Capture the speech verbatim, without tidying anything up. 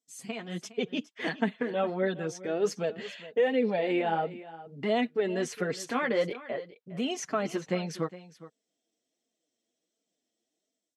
sanity. I don't know where this goes, but anyway, uh, back when this first started, uh, these kinds of things were